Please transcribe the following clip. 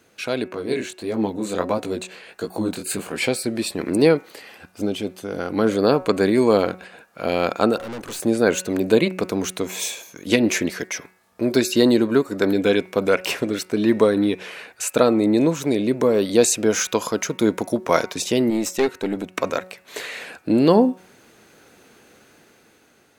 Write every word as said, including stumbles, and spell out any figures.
Шали поверить, что я могу зарабатывать какую-то цифру. Сейчас объясню. Мне, значит, моя жена подарила... Она, она просто не знает, что мне дарить, потому что я ничего не хочу. Ну, то есть я не люблю, когда мне дарят подарки, потому что либо они странные, ненужные, либо я себе что хочу, то и покупаю. То есть я не из тех, кто любит подарки. Но...